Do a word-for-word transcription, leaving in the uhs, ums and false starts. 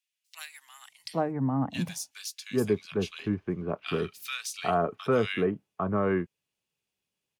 blow your mind. Blow your mind. Yeah, there's, there's two yeah, things, there's, there's two things, actually. Uh, firstly, uh, firstly, I know